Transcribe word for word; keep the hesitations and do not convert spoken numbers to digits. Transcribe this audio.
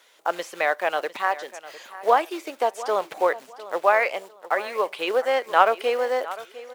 uh, Miss America and other pageants. Why do you think that's still important? Or why? And are you okay with it? Not okay with it?